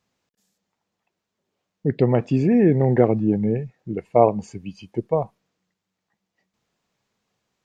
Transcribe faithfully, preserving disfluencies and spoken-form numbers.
Automatisé et non gardienné, le phare ne se visite pas.